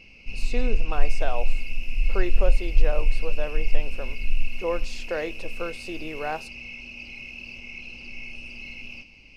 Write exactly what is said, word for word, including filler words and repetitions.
soothe myself pre-pussy jokes with everything from George Strait to First C D Rascal.